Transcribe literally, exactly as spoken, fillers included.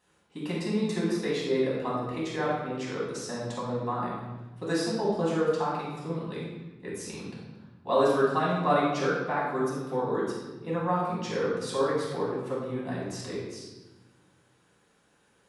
He continued to expatiate upon the patriotic nature of the San Tome mime, for the simple pleasure of talking fluently, it seemed, while his reclining body jerked backwards and forwards in a rocking chair of the sort exported from the United States.